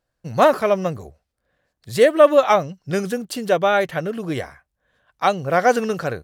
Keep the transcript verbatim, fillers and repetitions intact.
मा खालामनांगौ? जेब्लाबो आं नोंजों थिनजाबाय थानो लुगैया। आं रागा जोंनो ओंखारो!